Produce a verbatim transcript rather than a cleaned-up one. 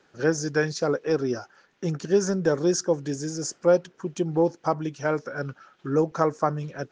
residential area, increasing the risk of disease spread, putting both public health and local farming at